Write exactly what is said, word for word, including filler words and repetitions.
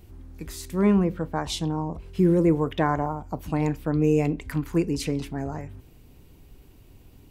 Extremely professional. He really worked out a, a plan for me and completely changed my life.